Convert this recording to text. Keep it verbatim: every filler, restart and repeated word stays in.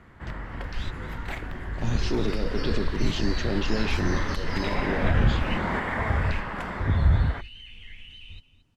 I thought about the difficulties in translation of my works.